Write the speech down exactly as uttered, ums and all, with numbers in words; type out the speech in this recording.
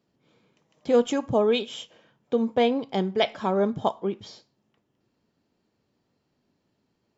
Teochew Porridge Tumpeng and Blackcurrant Pork Ribs